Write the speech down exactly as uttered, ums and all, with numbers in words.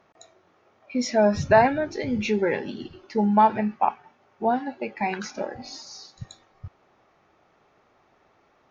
He sells diamonds and jewelry to Mom and Pop, one-of-a-kind stores.